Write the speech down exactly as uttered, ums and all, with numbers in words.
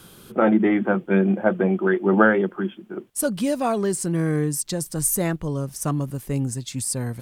ninety days have been have been great. We're very appreciative. So give our listeners just a sample of some of the things that you serve.